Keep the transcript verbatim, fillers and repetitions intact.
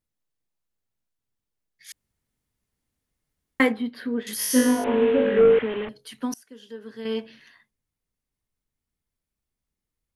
Pas du tout, justement au niveau de l'hôtel, tu penses que je devrais